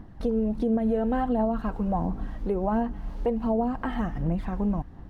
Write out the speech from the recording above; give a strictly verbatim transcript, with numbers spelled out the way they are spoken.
กินกินมาเยอะมากแล้วอะค่ะคุณหมอหรือว่าเป็นเพราะว่าอาหารไหมคะคุณหมอ